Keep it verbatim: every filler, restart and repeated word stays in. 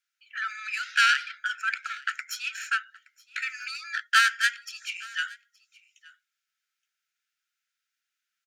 Le mont Yōtai, un volcan actif, culmine à d'altitude.